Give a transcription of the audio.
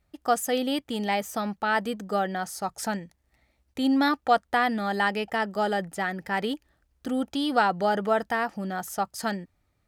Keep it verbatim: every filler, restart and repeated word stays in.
कसैले तिनलाई सम्पादित गर्न सक्छन्, तिनमा पत्ता नलागेका गलत जानकारी, त्रुटि वा बर्बरता हुन सक्छन्।